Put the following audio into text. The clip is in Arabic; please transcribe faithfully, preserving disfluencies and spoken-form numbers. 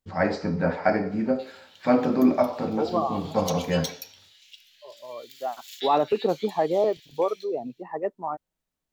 عايز تبدأ في حاجة جديدة، فأنت دول أكتر ناس ممكن هو تظهرك يعني. اه اه ابداع. وعلى فكره في حاجات برضو، يعني في حاجات معينه